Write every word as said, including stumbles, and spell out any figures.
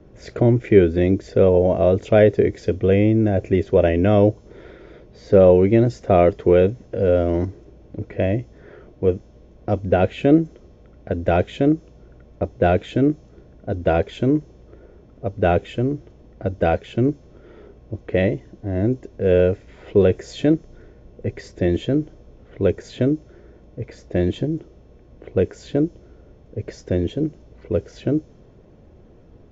It's confusing, so I'll try to explain at least what I know. So we're gonna start with uh, okay with abduction, adduction, abduction, adduction, abduction, adduction, okay, and uh, flexion, extension, flexion, extension, flexion, extension, flexion,